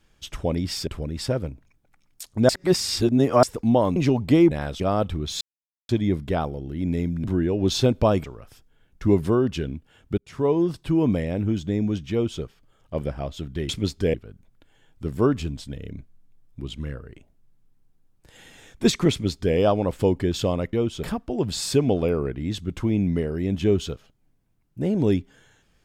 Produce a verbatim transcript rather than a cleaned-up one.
twenty-six, twenty-seven. Now, in the last month, angel Gabriel, God, to a city of Galilee named Gabriel, was sent by Nazareth to a virgin betrothed to a man whose name was Joseph of the house of David. Was David. The virgin's name was Mary. This Christmas Day, I want to focus on a Joseph. A couple of similarities between Mary and Joseph. Namely,